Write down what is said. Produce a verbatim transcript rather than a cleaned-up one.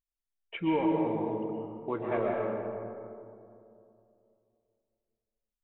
two of whom would have